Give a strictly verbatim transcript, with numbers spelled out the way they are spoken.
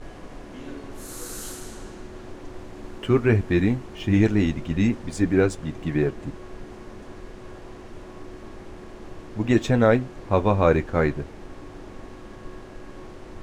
Tur rehberi şehirle ilgili bize biraz bilgi verdi. Bu geçen ay hava harikaydı.